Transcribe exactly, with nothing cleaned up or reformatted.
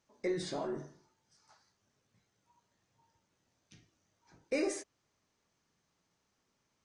el sol. Es